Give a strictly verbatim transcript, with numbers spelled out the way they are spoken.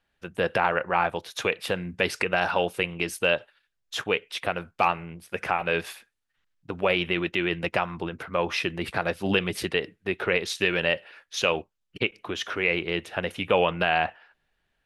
the, the direct rival to Twitch, and basically their whole thing is that Twitch kind of banned the kind of the way they were doing the gambling promotion. They kind of limited it, the creators doing it. So Kick was created, and if you go on there,